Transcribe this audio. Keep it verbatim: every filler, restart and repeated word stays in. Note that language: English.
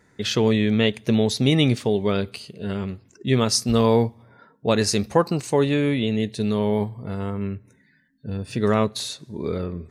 make sure you make the most meaningful work, um, you must know what is important for you. You need to know, um, uh, figure out uh,